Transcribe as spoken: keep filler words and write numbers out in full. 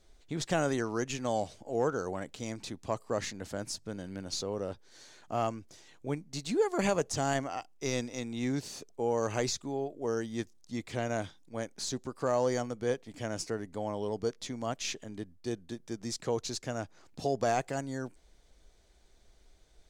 he was kind of the original order when it came to puck rushing defensemen in Minnesota. Um, when did you ever have a time in, in youth or high school where you you kind of went super crawly on the bit? You kind of started going a little bit too much, and did did did, did these coaches kind of pull back on your